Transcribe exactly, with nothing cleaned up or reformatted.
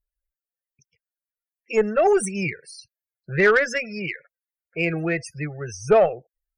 In those years, there is a year in which the result